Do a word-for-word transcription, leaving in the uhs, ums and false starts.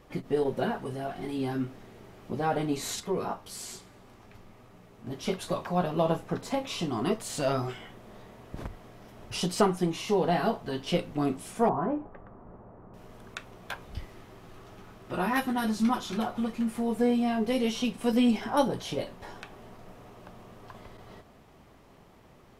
could build that without any um, without any screw-ups. The chip's got quite a lot of protection on it, so should something short out, the chip won't fry. But I haven't had as much luck looking for the um, data sheet for the other chip.